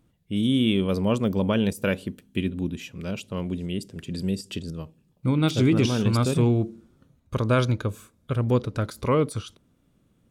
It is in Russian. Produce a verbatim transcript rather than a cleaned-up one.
и, возможно, глобальные страхи перед будущим, да, что мы будем есть там через месяц, через два. Ну, у нас же, видишь, у нас история. У продажников работа так строится, что